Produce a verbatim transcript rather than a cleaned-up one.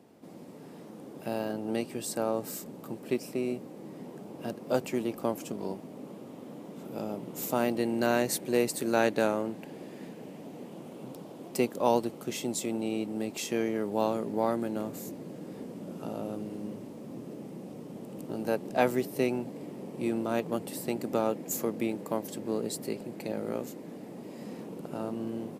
and make yourself completely and utterly comfortable. Um, find a nice place to lie down. Take all the cushions you need. Make sure you're war- warm enough. Um, and that everything you might want to think about for being comfortable is taken care of. Um,